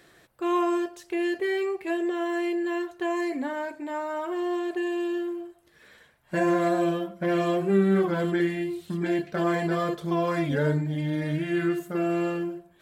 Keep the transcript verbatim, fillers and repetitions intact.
Gott, gedenke mein nach deiner Gnade. Herr, erhöre mich mit deiner treuen Hilfe.